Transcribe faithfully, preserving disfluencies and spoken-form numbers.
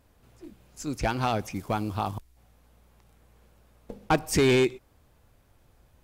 自强号、机关号，啊，这